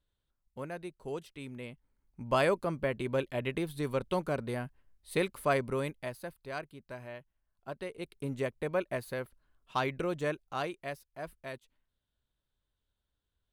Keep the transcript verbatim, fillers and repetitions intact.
ਉਨ੍ਹਾਂ ਦੀ ਖੋਜ ਟੀਮ ਨੇ ਬਾਇਓਕੰਪੈਟੀਬਲ ਐਡਿਟਿਵਜ਼ ਦੀ ਵਰਤੋਂ ਕਰਦਿਆਂ ਸਿਲਕ ਫਾਈਬ੍ਰੋਇਨ ਐੱਸਐੱਫ ਤਿਆਰ ਕੀਤਾ ਹੈ ਅਤੇ ਇੱਕ injectable ਐੱਸਐੱਫ ਹਾਈਡਰੋਜੈਲ I S F H